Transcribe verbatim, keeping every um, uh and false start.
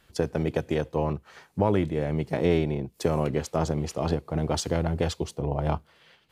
Se, että mikä tieto on validia ja mikä ei, niin se on oikeastaan se, mistä asiakkaiden kanssa käydään keskustelua. Ja